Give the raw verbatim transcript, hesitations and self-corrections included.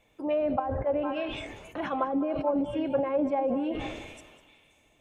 में बात करेंगे। हमारे पॉलिसी बनाई जाएगी